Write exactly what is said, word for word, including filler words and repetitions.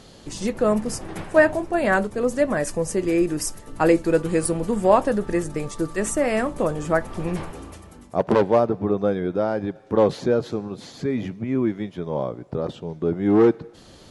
de Campos foi acompanhado pelos demais conselheiros. A leitura do resumo do voto é do presidente do T C E, Antônio Joaquim. Aprovado por unanimidade, processo número seis mil e vinte e nove, traço um, dois mil e oito,